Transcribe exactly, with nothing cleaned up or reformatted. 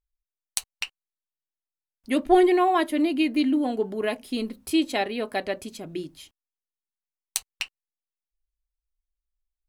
Jopuonj nowacho ni gidhi luongo bura kind tich ariyo kata tich abich.